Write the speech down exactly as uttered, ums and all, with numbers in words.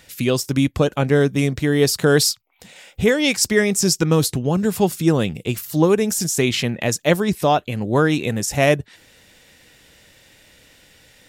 feels to be put under the Imperius Curse. Harry experiences the most wonderful feeling, a floating sensation as every thought and worry in his head